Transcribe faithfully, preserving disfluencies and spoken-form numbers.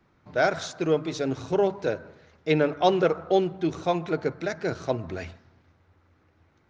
bergstroompies in grotte en in ander ontoeganklike plekke gaan bly.